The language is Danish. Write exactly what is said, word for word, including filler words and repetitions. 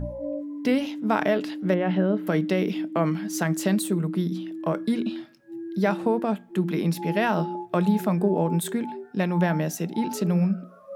Det var alt, hvad jeg havde for i dag om sankthanspsykologi og ild. Jeg håber, du blev inspireret, og lige for en god ordens skyld, lad nu være med at sætte ild til nogen